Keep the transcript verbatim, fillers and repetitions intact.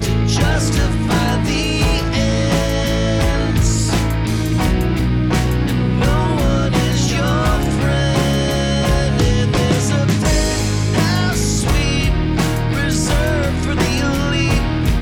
justify the ends, and no one is your friend. And there's a penthouse suite reserved for the elite.